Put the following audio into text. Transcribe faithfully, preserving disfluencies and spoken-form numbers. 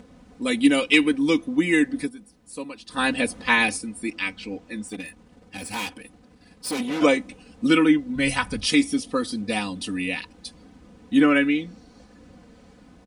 Like, you know, it would look weird because it's so much time has passed since the actual incident has happened. So you, like, literally may have to chase this person down to react. You know what I mean?